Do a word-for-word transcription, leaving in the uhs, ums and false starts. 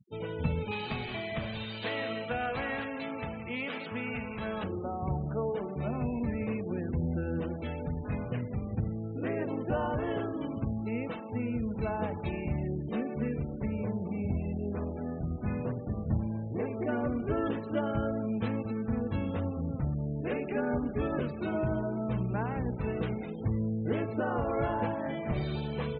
And darling, it's been a long, cold, lonely winter. And darling, it seems like years since it's been here. Here comes the sun, here comes the sun. I say it's alright.